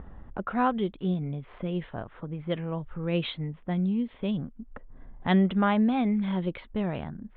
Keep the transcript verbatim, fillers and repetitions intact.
A crowded inn is safer for these little operations than you think, and my men have experience.